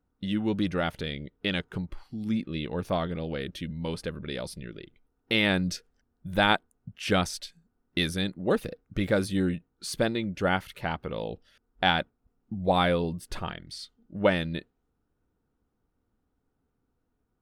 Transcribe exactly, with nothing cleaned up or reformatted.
you will be drafting in a completely orthogonal way to most everybody else in your league. And that just isn't worth it because you're spending draft capital at wild times when